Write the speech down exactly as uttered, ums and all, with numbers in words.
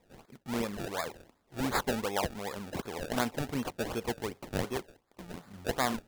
me and my wife, we spend a lot more in the store. And I'm thinking specifically Target. If I'm